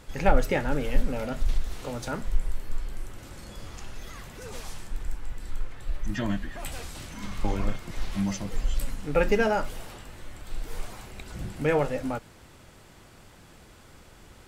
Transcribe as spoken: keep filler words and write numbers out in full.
Es la hostia Nami, eh, la verdad. Como champ. Yo me pido. Voy a volver con vosotros. Retirada. Voy a guardar. Vale.